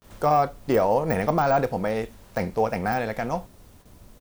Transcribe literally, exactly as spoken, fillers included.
ก็เดี๋ยวไหนๆก็มาแล้วเดี๋ยวผมไปแต่งตัวแต่งหน้าเลยแล้วกันเนาะ